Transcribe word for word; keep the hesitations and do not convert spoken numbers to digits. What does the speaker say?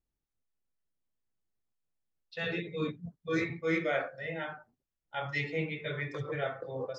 चलिए कोई कोई कोई बात नहीं, आप आप देखेंगे कभी तो फिर आपको